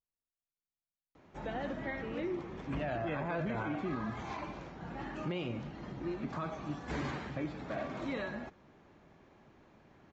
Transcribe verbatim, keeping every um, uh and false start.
Bad, apparently. Yeah, yeah, I had that. Too. Me. You can't just taste bad. Yeah.